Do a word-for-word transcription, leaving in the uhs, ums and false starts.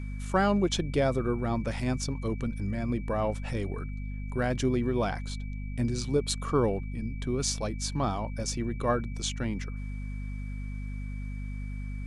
frown which had gathered around the handsome, open, and manly brow of Hayward gradually relaxed, and his lips curled into a slight smile as he regarded the stranger.